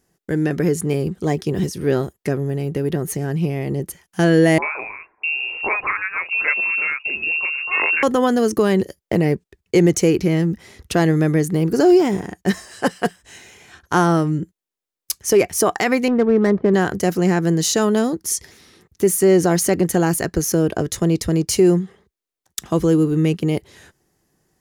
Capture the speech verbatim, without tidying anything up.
remember his name, like, you know, his real government name that we don't say on here, and it's hilarious. Oh, the one that was going, and I imitate him, trying to remember his name, because, oh, yeah. um. So, yeah, so everything that we mentioned, I'll definitely have in the show notes. This is our second to last episode of twenty twenty-two. Hopefully we'll be making it